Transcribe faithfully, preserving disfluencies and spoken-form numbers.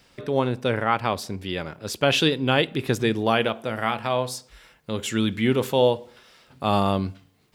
like the one at the Rathaus in Vienna, especially at night because they light up the Rathaus. It looks really beautiful. Um,